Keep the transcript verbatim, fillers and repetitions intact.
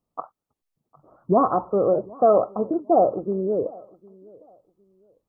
Yeah, absolutely. So I think that we